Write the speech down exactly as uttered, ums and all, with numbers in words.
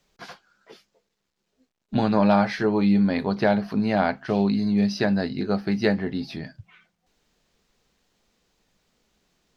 莫诺拉是位于美国加利福尼亚州因约县的一个非建制地区。